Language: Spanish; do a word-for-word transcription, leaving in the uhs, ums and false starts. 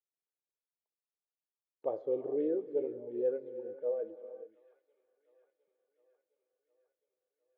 Pasó el ruido, pero no vieron ningún caballo.